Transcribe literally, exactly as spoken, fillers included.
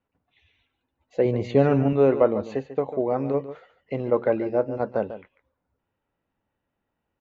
Se inició en el mundo del baloncesto jugando en localidad natal.